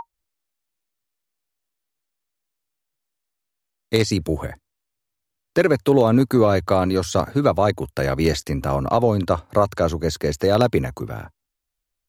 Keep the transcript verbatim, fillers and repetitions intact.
Esipuhe. Tervetuloa nykyaikaan, jossa hyvä vaikuttajaviestintä on avointa, ratkaisukeskeistä ja läpinäkyvää.